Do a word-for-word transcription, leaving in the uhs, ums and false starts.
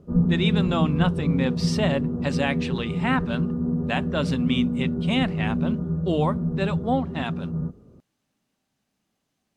that even though nothing they've said has actually happened, that doesn't mean it can't happen or that it won't happen.